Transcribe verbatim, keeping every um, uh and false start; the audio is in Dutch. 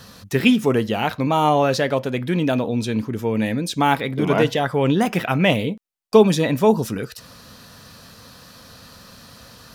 drie voor dit jaar. Normaal uh, zeg ik altijd, ik doe niet aan de onzin goede voornemens. Maar ik doe maar. er dit jaar gewoon lekker aan mee. Komen ze in vogelvlucht.